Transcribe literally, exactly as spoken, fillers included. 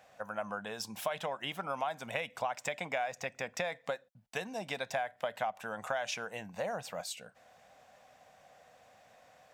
whatever number it is, and Phytor even reminds them, hey, clock's ticking, guys, tick, tick, tick. But then they get attacked by Copter and Crasher in their thruster.